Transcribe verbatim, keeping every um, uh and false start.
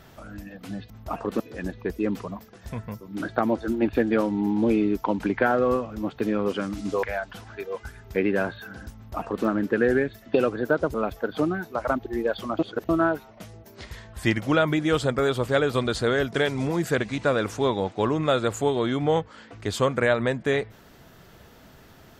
en este, en este tiempo, ¿no? Uh-huh. Estamos en un incendio muy complicado, hemos tenido dos, dos que han sufrido heridas afortunadamente leves. De lo que se trata para las personas, la gran prioridad son las personas. Circulan vídeos en redes sociales donde se ve el tren muy cerquita del fuego, columnas de fuego y humo que son realmente